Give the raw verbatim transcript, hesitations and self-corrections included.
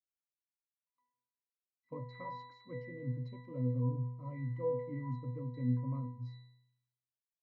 For task switching in particular, though, I don't use the built-in commands.